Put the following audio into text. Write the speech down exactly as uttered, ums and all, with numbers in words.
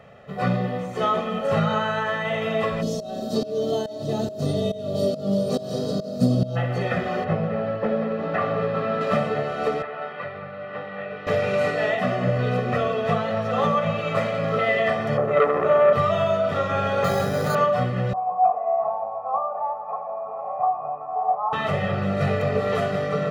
Sometimes I feel like I failed. I can even though I don't even care. It's over. I am